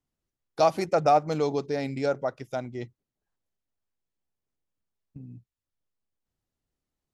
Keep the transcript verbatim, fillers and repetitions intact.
काफी तादाद में लोग होते हैं इंडिया और पाकिस्तान के। हम्म।